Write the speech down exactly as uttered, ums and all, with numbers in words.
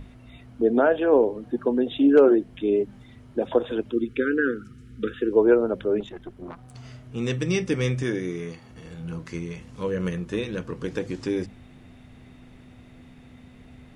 de mayo, estoy convencido de que la Fuerza Republicana va a ser gobierno de la provincia de Tucumán. Independientemente de lo que, obviamente, la propuesta que ustedes